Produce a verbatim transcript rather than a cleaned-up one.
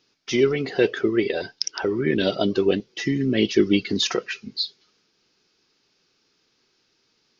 During her career, Haruna underwent two major reconstructions.